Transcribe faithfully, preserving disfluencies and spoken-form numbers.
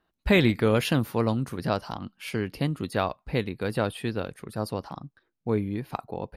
佩里格圣弗龙主教堂是天主教佩里格教区的主教座堂，位于法国